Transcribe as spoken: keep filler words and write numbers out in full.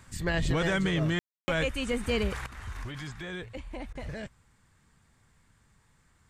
Smashing. What that mean, man? fifty just did it. We just did it.